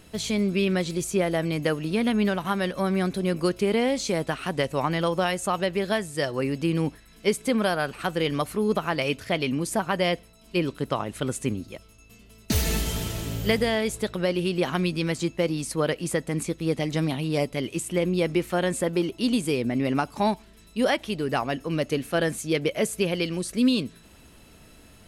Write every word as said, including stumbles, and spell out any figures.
بمجلس الأمن الدولي الأمين العام الأممي أنطونيو غوتيريش يتحدث عن الأوضاع الصعبة بغزة ويدين استمرار الحظر المفروض على إدخال المساعدات للقطاع الفلسطيني. لدى استقباله لعميد مسجد باريس ورئيس تنسيقية الجمعيات الإسلامية بفرنسا بالإليزيه مانويل ماكرون، يؤكد دعم الأمة الفرنسية بأسرها للمسلمين